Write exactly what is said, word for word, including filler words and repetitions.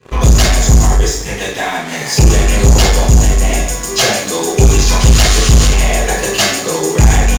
In the diamonds, let me walk on that jungle. Always on the head like a Kango, riding